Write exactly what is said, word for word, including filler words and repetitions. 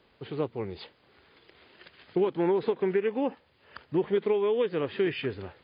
Все заполнить. Вот мы на высоком берегу. Двухметровое озеро, все исчезло.